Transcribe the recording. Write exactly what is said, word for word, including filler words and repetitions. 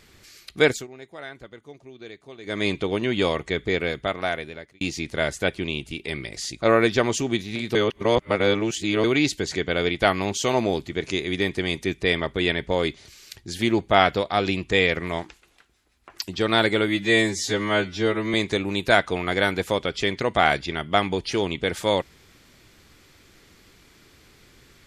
Verso l'una e quaranta per concludere il collegamento con New York per parlare della crisi tra Stati Uniti e Messico. Allora leggiamo subito i titoli di Eurispes, che per la verità non sono molti, perché evidentemente il tema poi viene poi sviluppato all'interno. Il giornale che lo evidenzia maggiormente è l'Unità, con una grande foto a centro pagina, bamboccioni per forza.